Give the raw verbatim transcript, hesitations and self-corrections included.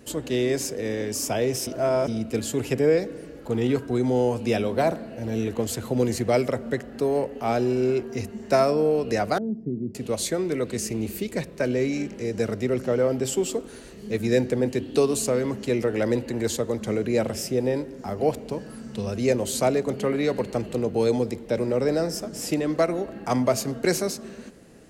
que es eh, SAESI y Telsur G T D. Con ellos pudimos dialogar en el Consejo Municipal respecto al estado de avance y de situación de lo que significa esta ley eh, de retiro del cableado en desuso. Evidentemente todos sabemos que el reglamento ingresó a Contraloría recién en agosto, todavía no sale Contraloría, por tanto no podemos dictar una ordenanza. Sin embargo, ambas empresas